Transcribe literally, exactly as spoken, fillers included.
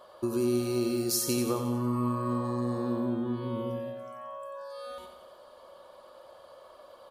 சிவம்.